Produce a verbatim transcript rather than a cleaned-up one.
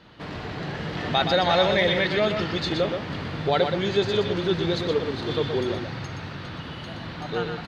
বাচ্চারা মাথায় কোনো হেলমেট ছিল না, টুপি ছিল। পরে পুলিশ এসেছিল, পুলিশও জিজ্ঞেস করলো, পুলিশকে সব বললাম।